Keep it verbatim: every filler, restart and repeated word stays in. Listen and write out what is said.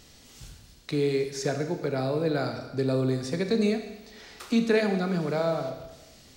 que se ha recuperado de la, de la dolencia que tenía. Y tres, una mejora